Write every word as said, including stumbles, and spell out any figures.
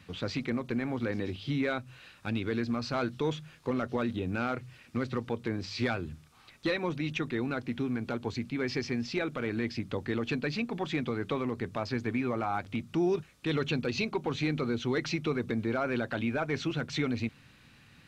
Así que no tenemos la energía a niveles más altos con la cual llenar nuestro potencial. Ya hemos dicho que una actitud mental positiva es esencial para el éxito, que el ochenta y cinco por ciento de todo lo que pasa es debido a la actitud, que el ochenta y cinco por ciento de su éxito dependerá de la calidad de sus acciones.